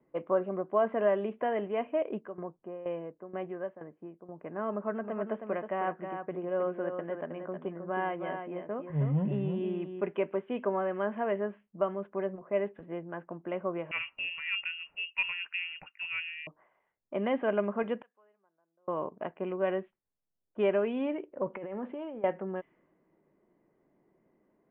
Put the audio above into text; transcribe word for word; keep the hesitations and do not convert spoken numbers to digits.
Eh, por ejemplo, puedo hacer la lista del viaje y como que tú me ayudas a decir como que no, mejor no te metas por acá porque es peligroso, depende también con quién vayas y eso. Uh-huh. Y porque pues sí, como además a veces vamos puras mujeres, pues es más complejo viajar. En eso, a lo mejor yo te puedo ir mandando a qué lugares quiero ir o queremos ir y ya tú me